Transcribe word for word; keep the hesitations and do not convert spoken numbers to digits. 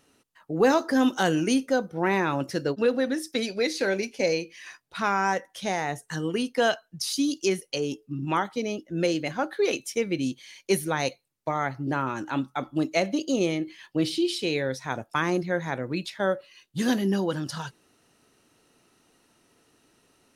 Welcome, Alika Brown, to the When Women Speak with Shirley K podcast. Alika, she is a marketing maven. Her creativity is like bar none. I'm, I'm, when at the end, when she shares how to find her, how to reach her, you're going to know what I'm talking